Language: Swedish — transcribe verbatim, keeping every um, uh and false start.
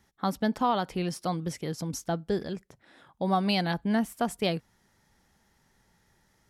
Hans mentala tillstånd beskrivs som stabilt och man menar att nästa steg